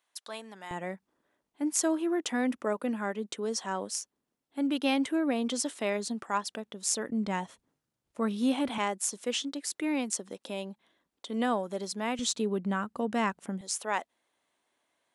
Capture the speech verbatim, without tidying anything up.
explain the matter, and so he returned broken-hearted to his house, and began to arrange his affairs in prospect of certain death, for he had had sufficient experience of the king to know that his majesty would not go back from his threat.